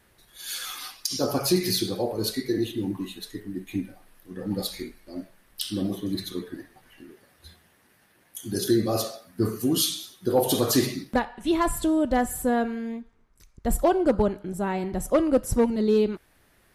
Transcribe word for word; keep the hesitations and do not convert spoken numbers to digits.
Und dann verzichtest du darauf, weil es geht ja nicht nur um dich, es geht um die Kinder oder um das Kind. Ne? Und dann muss man sich zurücknehmen, habe ich mir gedacht. Und deswegen war es bewusst, darauf zu verzichten. Wie hast du das, ähm, das Ungebundensein, das ungezwungene Leben?